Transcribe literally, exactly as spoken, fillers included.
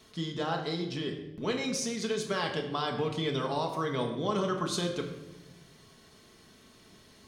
bookie dot a g. Winning season is back at MyBookie, and they're offering a one hundred percent